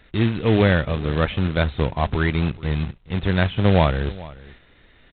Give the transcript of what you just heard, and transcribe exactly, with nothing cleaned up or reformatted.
is aware of the Russian vessel operating in international waters